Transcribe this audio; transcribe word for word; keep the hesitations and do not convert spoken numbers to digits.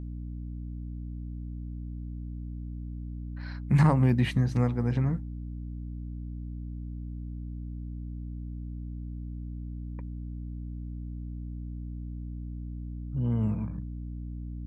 Ne almayı düşünüyorsun arkadaşına? Hmm.